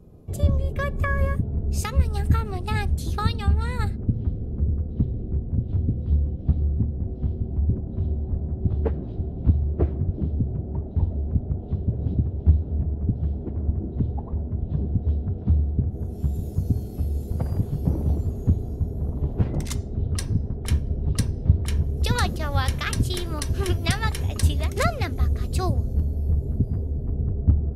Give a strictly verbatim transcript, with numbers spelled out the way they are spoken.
재미같아요. 쌍나냥 가면나 디가냐마. 좋아 같이 뭐 나만 같이가 넌 난 바꿔줘.